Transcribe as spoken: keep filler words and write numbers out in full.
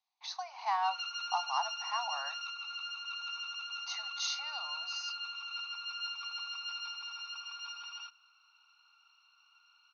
actually have a lot of power to choose